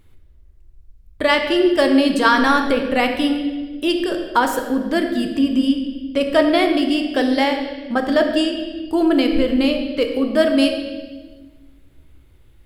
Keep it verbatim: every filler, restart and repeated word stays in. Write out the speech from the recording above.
trekking करने जाना ते ट्रैकिंग इक अस उद्धर कीती दी ते कन्नै मिगी कल्लै मतलब कि घुम्मने फिरने ते उद्धर में